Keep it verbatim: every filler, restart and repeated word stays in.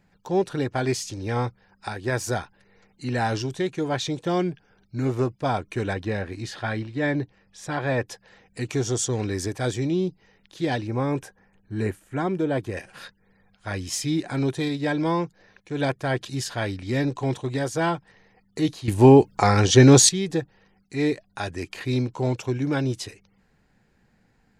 contre les Palestiniens à Gaza. Il a ajouté que Washington ne veut pas que la guerre israélienne s'arrête et que ce sont les États-Unis qui alimentent les flammes de la guerre. Raïssi a noté également que l'attaque israélienne contre Gaza équivaut à un génocide et à des crimes contre l'humanité.